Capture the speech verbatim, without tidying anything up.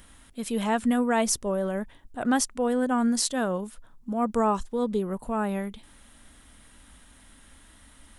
If you have no rice boiler, but must boil it on the stove, more broth will be required.